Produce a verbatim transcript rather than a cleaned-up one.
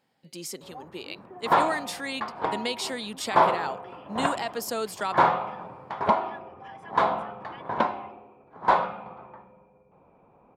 decent human being. If you're intrigued, then make sure you check it out. New episodes drop